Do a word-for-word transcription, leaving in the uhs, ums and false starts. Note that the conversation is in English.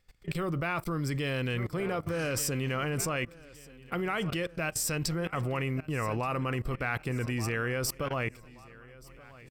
take care of the bathrooms again and clean up this, and you know, and it's like, I mean, I get that sentiment of wanting, you know, a lot of money put back into these areas, but like,